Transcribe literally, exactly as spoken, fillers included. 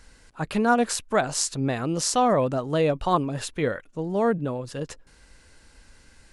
I cannot express to man the sorrow that lay upon my spirit. The Lord knows it.